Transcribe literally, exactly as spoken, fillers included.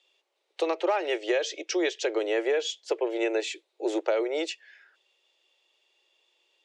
to naturalnie wiesz i czujesz, czego nie wiesz, co powinieneś uzupełnić.